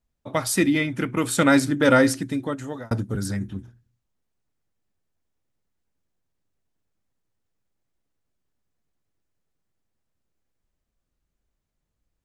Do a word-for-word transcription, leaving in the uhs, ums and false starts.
A parceria entre profissionais liberais que tem com o advogado, por exemplo.